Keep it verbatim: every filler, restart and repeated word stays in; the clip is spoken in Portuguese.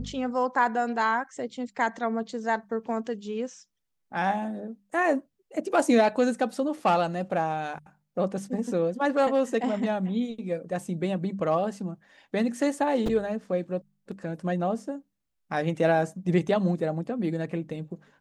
tinha voltado a andar, que você tinha ficado traumatizado por conta disso. Ah, é, é tipo assim, há coisas que a pessoa não fala, né, pra, pra outras pessoas. Mas pra você, que é minha amiga, assim, bem, bem próxima, vendo que você saiu, né, foi pro outro canto. Mas, nossa, a gente era, se divertia muito, era muito amigo naquele tempo.